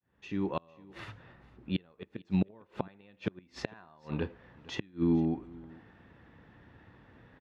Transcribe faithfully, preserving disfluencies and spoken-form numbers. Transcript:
issue of, you know, if it's more financially sound to